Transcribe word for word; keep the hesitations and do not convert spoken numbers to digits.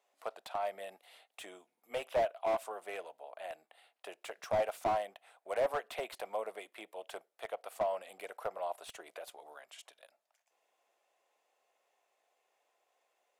put the time in to make that offer available and to, to try to find whatever it takes to motivate people to pick up the phone and get a criminal off the street. That's what we're interested in.